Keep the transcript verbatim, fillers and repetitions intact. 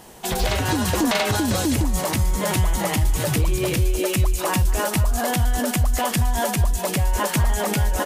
भगवान कहाँ